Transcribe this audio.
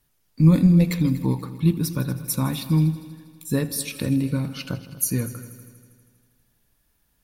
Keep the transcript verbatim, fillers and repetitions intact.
Nur in Mecklenburg blieb es bei der Bezeichnung „selbstständiger Stadtbezirk“.